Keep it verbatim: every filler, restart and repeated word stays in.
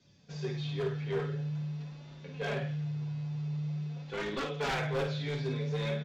six-year period. Okay? So you look back, let's use an example.